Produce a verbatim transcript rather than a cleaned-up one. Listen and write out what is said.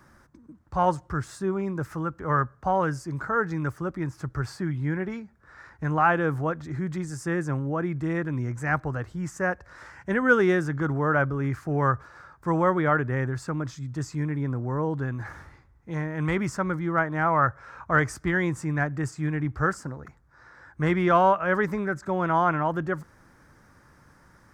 Paul's pursuing the Philippi, or Paul is encouraging the Philippians to pursue unity in light of what who Jesus is and what he did and the example that he set. And it really is a good word, I believe, for for where we are today. There's so much disunity in the world, and and maybe some of you right now are are experiencing that disunity personally. Maybe all everything that's going on and all the different